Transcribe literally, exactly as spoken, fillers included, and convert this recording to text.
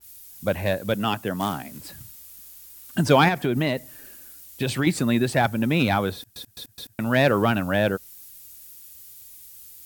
but ha- but not their minds. And so I have to admit, just recently this happened to me. I was running red or running red or